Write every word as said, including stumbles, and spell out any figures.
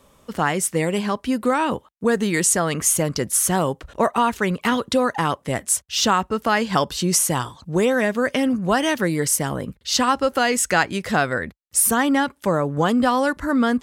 Shopify's there to help you grow. Whether you're selling scented soap or offering outdoor outfits, Shopify helps you sell. Wherever and whatever you're selling, Shopify's got you covered. Sign up for a one dollar per month